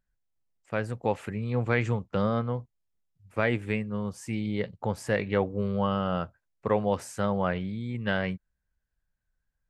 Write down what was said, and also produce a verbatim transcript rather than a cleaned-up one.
faz um cofrinho, vai juntando, vai vendo se consegue alguma promoção aí na